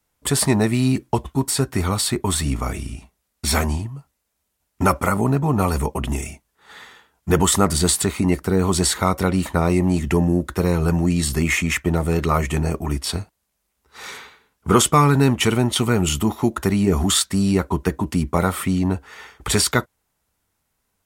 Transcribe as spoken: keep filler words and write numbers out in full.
Přesně neví, odkud se ty hlasy ozývají. Za ním? Napravo nebo nalevo od něj? Nebo snad ze střechy některého ze schátralých nájemních domů, které lemují zdejší špinavé dlážděné ulice? V rozpáleném červencovém vzduchu, který je hustý jako tekutý parafín, přeskakuje